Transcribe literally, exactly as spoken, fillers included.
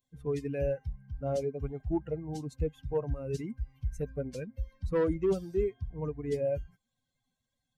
So இதில் நான் இதை கொஞ்சம் கூட்டுறேன், நூறு ஸ்டெப்ஸ் போகிற மாதிரி செட் பண்ணுறேன். ஸோ இது வந்து உங்களுக்குரிய